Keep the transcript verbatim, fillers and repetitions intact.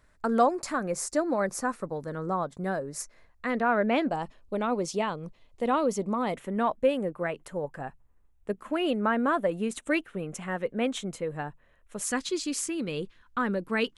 A long tongue is still more insufferable than a large nose, and I remember, when I was young, that I was admired for not being a great talker. The Queen, my mother, used frequently to have it mentioned to her, "For such as you see me, I'm a great